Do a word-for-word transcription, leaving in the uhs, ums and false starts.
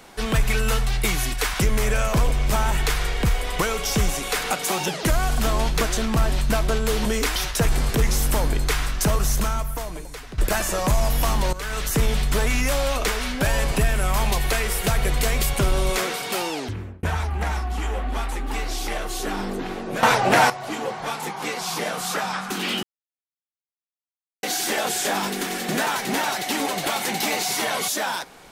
Make it look easy. Give me the whole pie, real cheesy. I told you, girl, no, but you might not believe me. She take a piece for me, told her smile for me. Pass her off, I'm a real team player. Bandana on my face like a gangster. Knock, knock, you about to get shell shocked. Knock, knock, you about to get shell shocked. Shell shocked. Knock, knock, you about to get shell shocked.